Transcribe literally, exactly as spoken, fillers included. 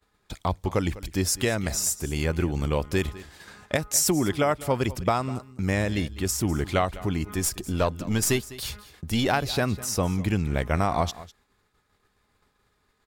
apokalyptiske, mesterlige dronelåter. Et soleklart favorittband med like soleklart politisk ladd musikk. De er kjent som grunnleggerne av